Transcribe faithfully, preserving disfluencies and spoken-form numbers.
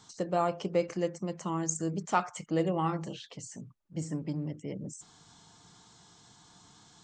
işte belki bekletme tarzı bir taktikleri vardır kesin bizim bilmediğimiz.